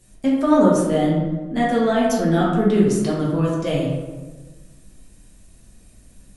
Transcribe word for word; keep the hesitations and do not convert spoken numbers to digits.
It follows, then, that the lights were not produced on the fourth day.